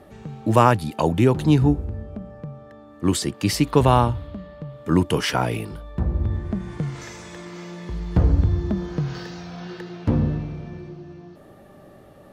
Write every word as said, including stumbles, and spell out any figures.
Uvádí audioknihu Lucy Kysiková, Plutošain.